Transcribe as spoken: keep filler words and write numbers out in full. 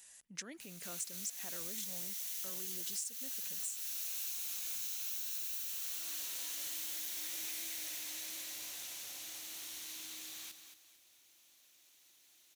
Drinking customs had originally a religious significance.